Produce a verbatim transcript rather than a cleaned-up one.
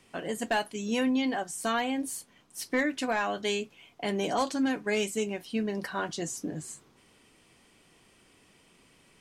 It is about the union of science, spirituality, and the ultimate raising of human consciousness.